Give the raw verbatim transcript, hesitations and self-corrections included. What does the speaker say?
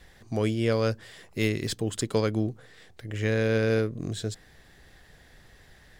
mojí, ale i, i spousty kolegů. Takže myslím,